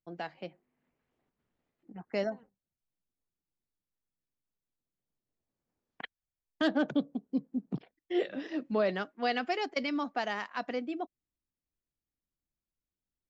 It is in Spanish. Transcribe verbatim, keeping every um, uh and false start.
Puntaje. Nos quedó. Bueno, bueno, pero tenemos para, aprendimos